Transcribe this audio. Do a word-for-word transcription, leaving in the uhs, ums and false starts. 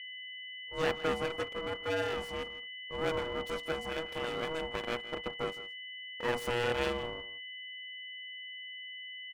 Y a pesar de que me pueda decir, bueno, muchos pensaban que le iban a enterrar porque pues ese era el